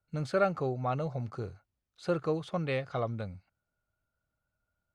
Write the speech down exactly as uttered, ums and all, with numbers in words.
नोंसोर आंखौ मानो हमखो? सोरखौ सन्देह खालामदों?